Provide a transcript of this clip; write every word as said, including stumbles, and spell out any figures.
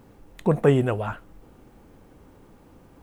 กวนตีนเหรอวะ